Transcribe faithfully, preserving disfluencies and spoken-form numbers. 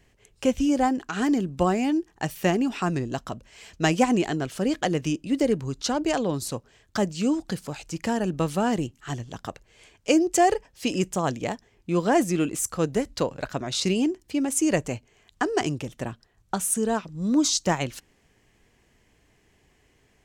كثيرا عن البايرن الثاني وحامل اللقب، ما يعني أن الفريق الذي يدربه تشابي ألونسو قد يوقف احتكار البافاري على اللقب. إنتر في إيطاليا يغازل الإسكوديتو رقم عشرين في مسيرته. أما إنجلترا الصراع مشتعل